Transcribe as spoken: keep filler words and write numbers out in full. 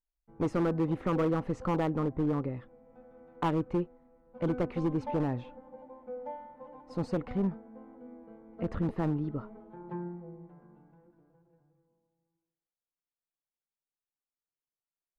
Mais son mode de vie flamboyant fait scandale dans le pays en guerre. Arrêtée, elle est accusée d'espionnage. Son seul crime ? Être une femme libre.